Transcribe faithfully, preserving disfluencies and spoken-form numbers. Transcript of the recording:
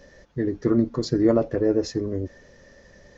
electrónico se dio a la tarea de hacer una encuesta.